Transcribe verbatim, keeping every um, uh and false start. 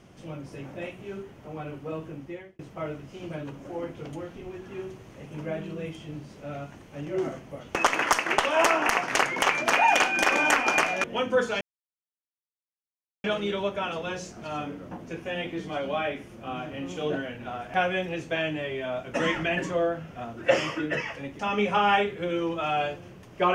I want to say thank you. I want to welcome Derek as part of the team. I look forward to working with you, and congratulations uh, on your hard part. Wow. One person I don't need to look on a list um, to thank is my wife uh, and children. Uh, Kevin has been a, uh, a great mentor. Um, thank you. Thank you. Tommy Hyde, who uh,